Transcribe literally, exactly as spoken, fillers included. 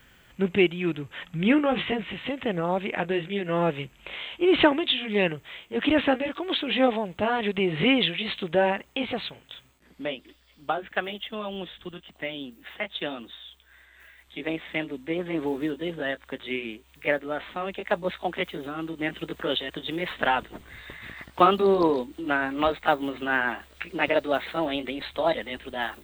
no período mil novecentos e sessenta e nove a dois mil e nove. Inicialmente, Juliano, eu queria saber como surgiu a vontade, o desejo de estudar esse assunto. Bem, basicamente é um estudo que tem sete anos, que vem sendo desenvolvido desde a época de graduação e que acabou se concretizando dentro do projeto de mestrado. Quando na, nós estávamos na, na graduação ainda em História, dentro da